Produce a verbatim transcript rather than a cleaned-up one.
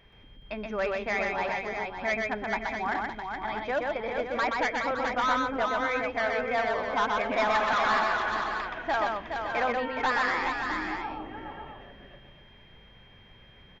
enjoy sharing life with hearing something much more. And I joke that if my part totally bomb, don't worry, Carolina will talk and bail us all out. So, it'll be fine.